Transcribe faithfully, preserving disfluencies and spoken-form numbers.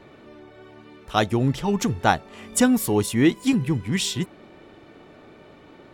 他勇挑重担，将所学应用于实。